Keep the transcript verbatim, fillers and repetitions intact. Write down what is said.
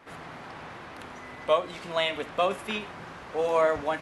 Both, you can land with both feet or one